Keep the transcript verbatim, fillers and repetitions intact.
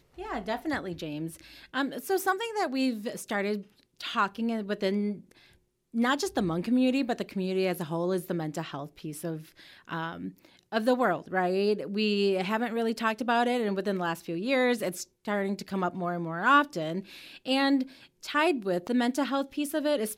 Yeah, definitely, James. Um, so something that we've started talking within not just the Hmong community, but the community as a whole is the mental health piece of um, of the world, right? We haven't really talked about it, and within the last few years, it's starting to come up more and more often. And tied with the mental health piece of it is